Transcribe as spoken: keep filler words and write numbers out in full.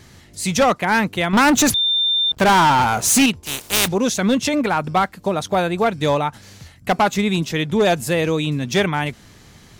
Si gioca anche a Manchester tra City e Borussia Mönchengladbach, con la squadra di Guardiola capace di vincere due a zero in Germania.